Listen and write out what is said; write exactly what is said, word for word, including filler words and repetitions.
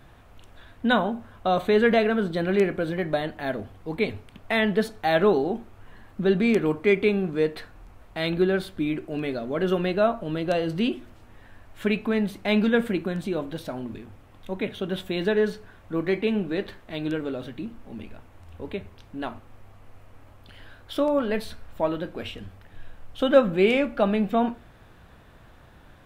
Now a phasor diagram is generally represented by an arrow, okay, and this arrow will be rotating with angular speed omega. What is omega? Omega is the frequency, angular frequency of the sound wave. Okay, so this phasor is rotating with angular velocity omega. Okay, now so let's follow the question. So the wave coming from